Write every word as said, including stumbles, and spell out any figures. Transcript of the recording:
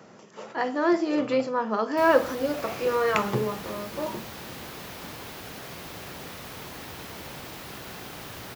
I never see you drink so much water. Okay lah, you continue talking lor, then I'll drink water. Go.